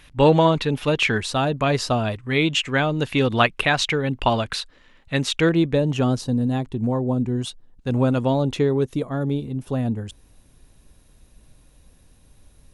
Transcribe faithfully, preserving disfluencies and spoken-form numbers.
Beaumont and Fletcher, side by side, raged round the field like Castor and Pollux, and sturdy Ben Jonson enacted more wonders than when a volunteer with the army in Flanders.